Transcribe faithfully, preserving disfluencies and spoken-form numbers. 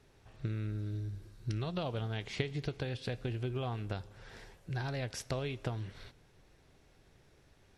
Mm, no dobra, no jak siedzi, to to jeszcze jakoś wygląda. No ale jak stoi, to